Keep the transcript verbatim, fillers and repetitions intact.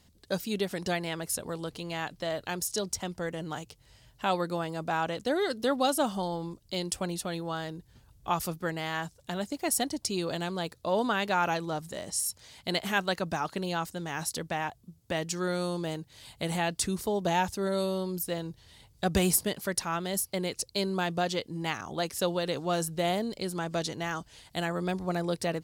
a few different dynamics that we're looking at that I'm still tempered in like how we're going about it. There there was a home in twenty twenty-one off of Bernath, and I think I sent it to you, and I'm like, oh my God, I love this. And it had like a balcony off the master ba- bedroom, and it had two full bathrooms and a basement for Thomas, and it's in my budget now. Like, so what it was then is my budget now. And I remember when I looked at it